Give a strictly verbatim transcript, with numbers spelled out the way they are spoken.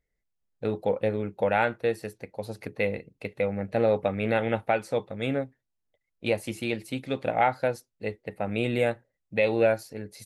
edulco- edulcorantes, este, cosas que te, que te aumentan la dopamina, una falsa dopamina, y así sigue el ciclo, trabajas, este, familia, deudas, el